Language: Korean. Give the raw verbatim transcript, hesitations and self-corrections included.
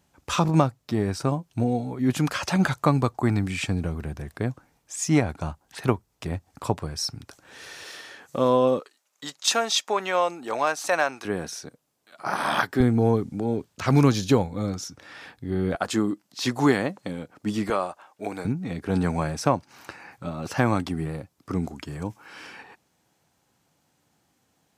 팝음악계에서 뭐 요즘 가장 각광받고 있는 뮤지션이라고 그래야 될까요? 시아가 새롭게 커버했습니다. 어, 이천십오 년 영화 샌 안드레아스. 아, 그 뭐 뭐 다 무너지죠. 어, 그 아주 지구에 위기가 오는 예, 그런 영화에서 어, 사용하기 위해 부른 곡이에요.